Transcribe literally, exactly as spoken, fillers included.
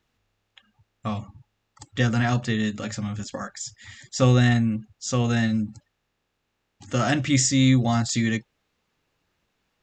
Oh, yeah. Then I updated like some of his sparks. So then, so then, the N P C wants you to